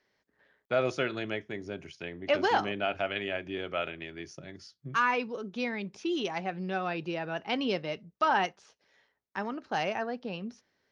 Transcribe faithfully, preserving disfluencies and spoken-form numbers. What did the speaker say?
That'll certainly make things interesting because you may not have any idea about any of these things. I will guarantee I have no idea about any of it, but I want to play. I like games.